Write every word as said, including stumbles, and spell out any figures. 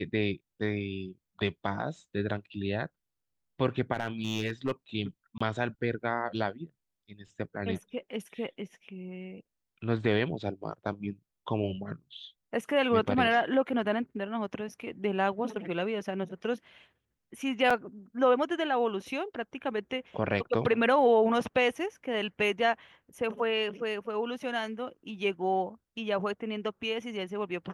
de, de, de paz, de tranquilidad, porque para mí es lo que más alberga la vida en este Es planeta. que, es que, es que, Nos debemos salvar también como humanos, es que de alguna me otra parece. manera lo que nos dan a entender a nosotros es que del agua surgió la vida. O sea, nosotros, si ya lo vemos desde la evolución, prácticamente lo ¿Correcto? primero hubo unos peces, que del pez ya se fue, fue, fue evolucionando y llegó y ya fue teniendo pies y ya se volvió pues